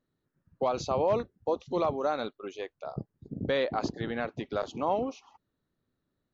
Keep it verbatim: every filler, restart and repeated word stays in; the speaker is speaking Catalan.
Qualsevol pot col·laborar en el projecte, bé escrivint articles nous,